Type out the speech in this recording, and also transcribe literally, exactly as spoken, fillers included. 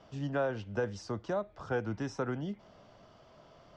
Du village d'Avissoka, près de Thessalonique.